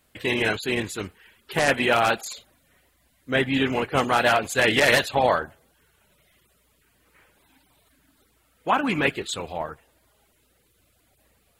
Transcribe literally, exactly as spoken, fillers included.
I'm seeing some caveats. Maybe you didn't want to come right out and say, yeah, it's hard. Why do we make it so hard?